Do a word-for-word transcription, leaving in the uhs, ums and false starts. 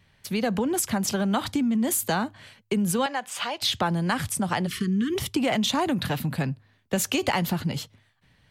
Weder Bundeskanzlerin noch die Minister in so einer Zeitspanne nachts noch eine vernünftige Entscheidung treffen können. Das geht einfach nicht.